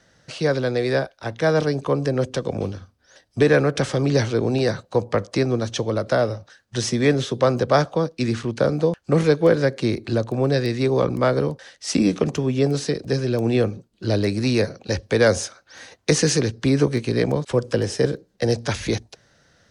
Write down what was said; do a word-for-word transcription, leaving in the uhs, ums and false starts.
de la Navidad a cada rincón de nuestra comuna. Ver a nuestras familias reunidas, compartiendo unas chocolatadas, recibiendo su pan de Pascua y disfrutando, nos recuerda que la comuna de Diego Almagro sigue contribuyéndose desde la unión, la alegría, la esperanza. Ese es el espíritu que queremos fortalecer en estas fiestas.